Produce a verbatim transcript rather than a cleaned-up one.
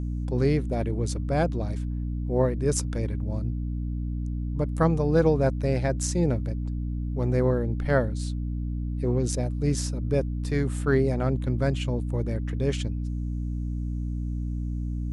believed that it was a bad life or a dissipated one, but from the little that they had seen of it when they were in Paris, it was at least a bit too free and unconventional for their traditions.